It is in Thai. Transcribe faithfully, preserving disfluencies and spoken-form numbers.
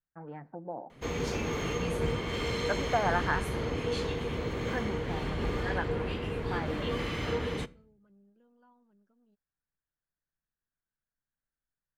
ทางเรียนเขาบอกแล้วพี่แต่ล่ะคะเพื่อนมีแฟนแล้วแบบไปเออมันเรื่องเล่ามันก็มี